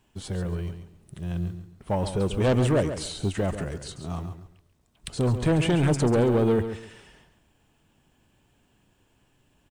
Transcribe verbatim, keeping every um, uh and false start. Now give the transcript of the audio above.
necessarily, and if all else fails, we have his rights, his draft rights. Um, so Terrence Shannon has to weigh whether